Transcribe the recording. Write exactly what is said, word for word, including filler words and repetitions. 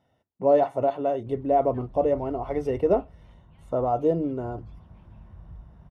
رايح في رحله يجيب لعبه من قريه معينه او حاجه زي كده. فبعدين